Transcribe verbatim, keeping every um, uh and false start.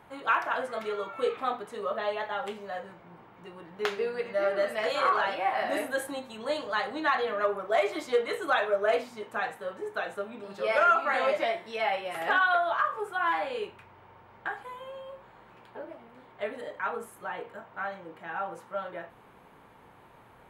I thought it was gonna be a little quick pump or two, okay? I thought we, you know, do what it do, do what it you know, do, that's, that's it. All, like, yeah. This is the sneaky link. Like, we're not in a relationship. This is like relationship type stuff. This is like stuff you do with your yeah, girlfriend. You do with your, yeah, yeah. So I was like, okay, okay. Everything. I was like, I didn't even care. I was sprung out.